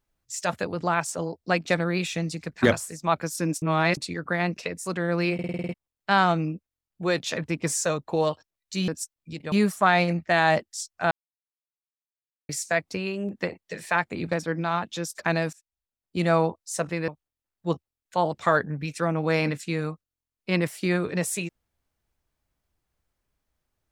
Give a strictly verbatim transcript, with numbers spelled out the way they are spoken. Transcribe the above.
stuff that would last a, like generations. You could pass yep. these moccasins to your grandkids, literally, um, which I think is so cool. Do you, you know, you find that uh, respecting the, the fact that you guys are not just kind of, you know, something that will fall apart and be thrown away in a few, in a few, in a season?